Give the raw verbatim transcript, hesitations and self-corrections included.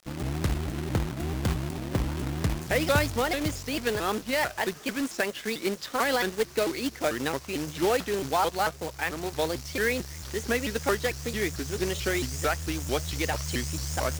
Hey guys, my name is Steven and I'm here at a gibbon sanctuary in Thailand with Go Eco. Now if you enjoy doing wildlife or animal volunteering, this may be the project for you because we're going to show you exactly what you get up to if you decide